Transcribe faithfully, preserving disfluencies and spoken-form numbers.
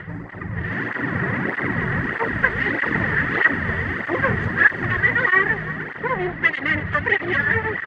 Un penamento trivial.